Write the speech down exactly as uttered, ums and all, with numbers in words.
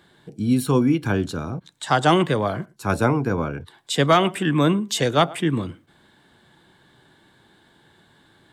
이서위 달자, 자장대왈, 자장대왈, 제방필문, 제가필문.